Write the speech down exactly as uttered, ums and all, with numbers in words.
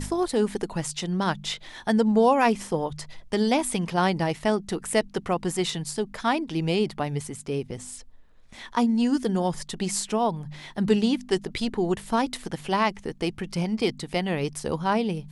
thought over the question much, and the more I thought, the less inclined I felt to accept the proposition so kindly made by Missus Davis. I knew the North to be strong, and believed that the people would fight for the flag that they pretended to venerate so highly.